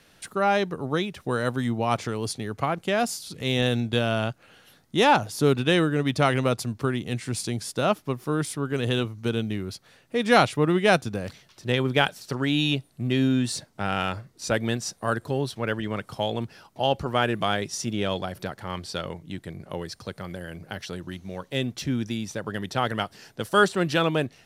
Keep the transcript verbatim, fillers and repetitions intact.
subscribe, rate wherever you watch or listen to your podcasts. And uh, yeah, so today we're going to be talking about some pretty interesting stuff. But first, we're going to hit up a bit of news. Hey, Josh, what do we got today? Today we've got three news uh, segments, articles, whatever you want to call them, all provided by C D L life dot com. So you can always click on there and actually read more into these that we're going to be talking about. The first one, gentlemen,